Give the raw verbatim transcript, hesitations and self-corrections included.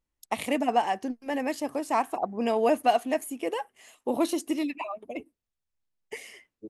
اخربها بقى طول ما انا ماشيه، اخش عارفه ابو نواف بقى في نفسي كده، واخش اشتري اللي انا عاوزاه.